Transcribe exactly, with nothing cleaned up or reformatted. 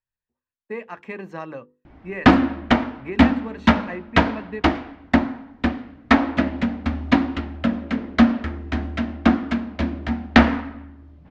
ते अखेर झालं. येस, गेल्याच वर्षी आय पी एल मध्ये